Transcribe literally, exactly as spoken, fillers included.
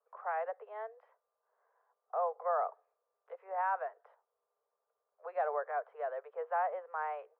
cried at the end? Oh, girl, if you haven't, we got to work out together, because that is my